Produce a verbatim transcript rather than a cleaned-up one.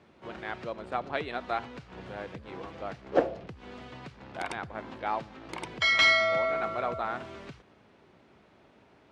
Mình nạp rồi mình sao không thấy gì hết ta. Ok, để nhiều hơn coi. Đã nạp thành công. Ủa nó nằm ở đâu ta?